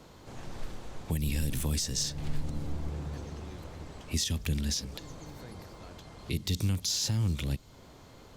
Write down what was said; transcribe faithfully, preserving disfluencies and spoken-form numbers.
when he heard voices. He stopped and listened. It did not sound like